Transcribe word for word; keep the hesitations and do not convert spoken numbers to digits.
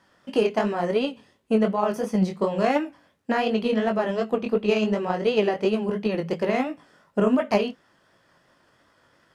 ஏற்ற மாதிரி இந்த பால்ஸை செஞ்சுக்கோங்க. நான் இன்றைக்கி நல்லா பாருங்கள் குட்டி குட்டியாக இந்த மாதிரி எல்லாத்தையும் உருட்டி எடுத்துக்கிறேன். ரொம்ப டைட்